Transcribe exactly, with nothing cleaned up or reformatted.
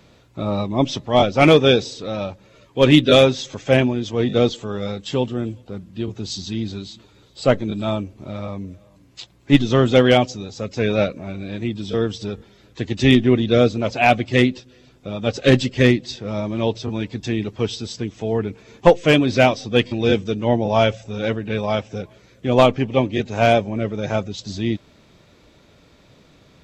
Um, I'm surprised. I know this, uh, what he does for families, what he does for uh, children that deal with this disease is second to none. Um, he deserves every ounce of this, I'll tell you that, and, and he deserves to, to continue to do what he does, and that's advocate, uh, that's educate, um, and ultimately continue to push this thing forward and help families out so they can live the normal life, the everyday life that, you know, a lot of people don't get to have whenever they have this disease.